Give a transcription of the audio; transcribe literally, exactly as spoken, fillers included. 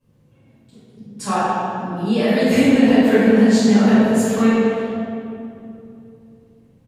taught me everything that I pretty much know at this point.